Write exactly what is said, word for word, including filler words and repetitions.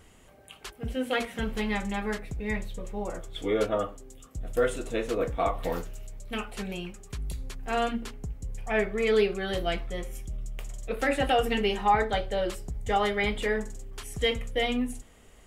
This is like something I've never experienced before. It's weird, huh? At first it tasted like popcorn. Not to me. Um, I really, really like this. At first I thought it was gonna be hard, like those Jolly Rancher stick things.